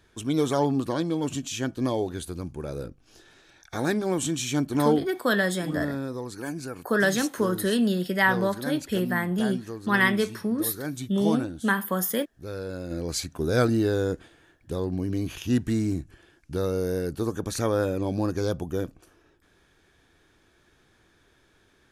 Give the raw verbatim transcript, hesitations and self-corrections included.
Els millors àlbums de l'any mil nou-cents seixanta-nou, aquesta temporada. A l'any mil nou-cent شصت و نه تولید کلاژن داره. کلاژن پروتئینیه که در بافت‌های پیوندی مانند پوست، مو، مفاصل de la psicodèlia, del moviment hippie, de tot el que passava en el món en aquella època.